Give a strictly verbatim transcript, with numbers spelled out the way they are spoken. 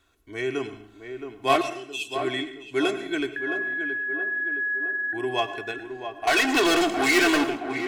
மேலும் மேலும் வளர்ச்சிகளில் விலங்குகளுக்கு விலங்குகளுக்கு விலங்குகளுக்கு உருவாக்குதல் அழிந்து வரும் உயிரினங்கள்